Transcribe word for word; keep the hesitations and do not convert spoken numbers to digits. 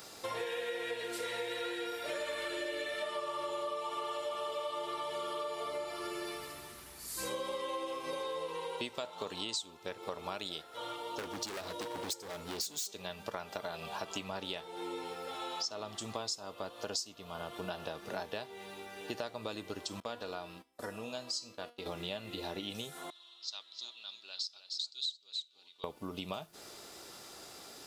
Vivat Cor Jesu per Cor Mariae. Terpujilah hati kudus Tuhan Yesus dengan perantaran hati Maria. Salam jumpa sahabat Tersi dimanapun Anda berada. Kita kembali berjumpa dalam renungan singkat Dihonian di hari ini, Sabtu enam belas Agustus dua ribu dua puluh lima.